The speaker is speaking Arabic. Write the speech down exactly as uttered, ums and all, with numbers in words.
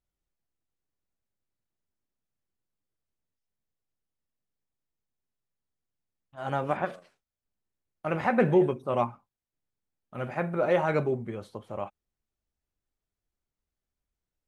انا بحب انا بحب البوب بصراحه. انا بحب اي حاجه بوب يا اسطى بصراحه.